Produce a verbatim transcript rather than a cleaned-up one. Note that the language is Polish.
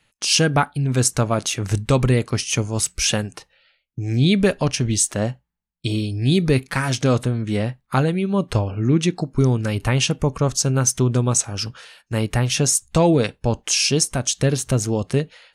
trzeba inwestować w dobry jakościowo sprzęt. Niby oczywiste i niby każdy o tym wie, ale mimo to ludzie kupują najtańsze pokrowce na stół do masażu, najtańsze stoły po trzysta czterysta złotych,